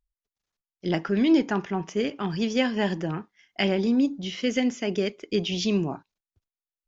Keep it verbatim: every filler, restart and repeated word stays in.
La commune est implantée en Rivière-Verdun, à la limite du Fezensaguet et du Gimois.